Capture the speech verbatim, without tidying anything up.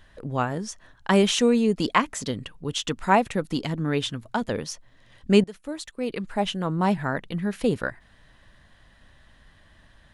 was, I assure you, the accident which deprived her of the admiration of others made the first great impression on my heart in her favor.